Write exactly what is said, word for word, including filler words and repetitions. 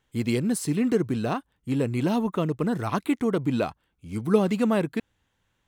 இது என்ன சிலிண்டர் பில்லா இல்ல நிலாவுக்கு அனுப்புன ராக்கெட்டோட பில்லா, இவ்ளோ அதிகமா இருக்கு!